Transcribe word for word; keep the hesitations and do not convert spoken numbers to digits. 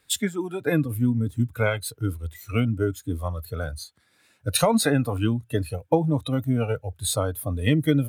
Schuze het interview met Huub Klerks over het Groenbeukske van het Gelens. Het ganse interview kunt je ook nog terughuren op de site van de Heemkunde